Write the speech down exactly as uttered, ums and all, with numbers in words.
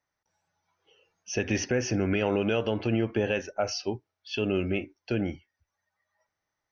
Cette espèce est nommée en l'honneur d'Antonio Pérez Asso, surnommé Tony.